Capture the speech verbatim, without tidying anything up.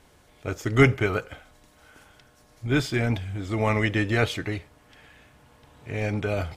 That's the good pivot. This end is the one we did yesterday, and uh,